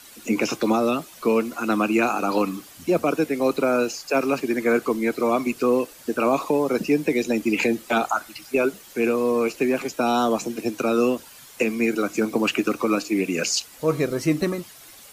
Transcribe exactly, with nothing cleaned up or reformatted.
en Casa Tomada con Ana María Aragón. Y aparte tengo otras charlas que tienen que ver con mi otro ámbito de trabajo reciente, que es la inteligencia artificial, pero este viaje está bastante centrado en mi relación como escritor con las librerías. Jorge, recientemente